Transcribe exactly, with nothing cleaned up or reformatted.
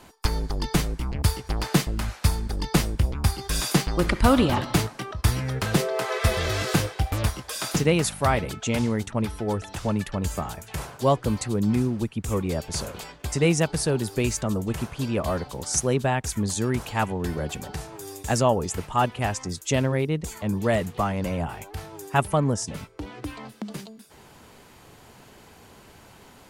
Wikipedia. Today is Friday, January twenty-fourth, twenty twenty-five. Welcome to a new Wikipedia episode. Today's episode is based on the Wikipedia article, Slayback's Missouri Cavalry Regiment. As always, the podcast is generated and read by an A I. Have fun listening.